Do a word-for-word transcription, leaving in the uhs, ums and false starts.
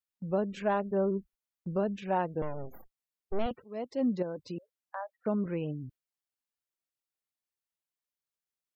bedraggled, bedraggled. Make wet and dirty, as from rain.